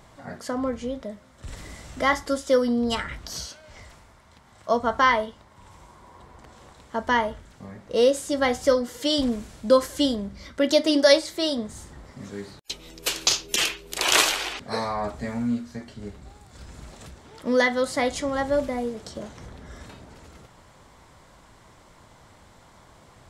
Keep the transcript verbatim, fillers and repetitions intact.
Só mordida. Gasta o seu nhaque. Ô, papai. Papai. Oi. Esse vai ser o fim do fim. Porque tem dois fins. Tem dois. Ah, tem um mix aqui. Um level sete e um level dez aqui, ó.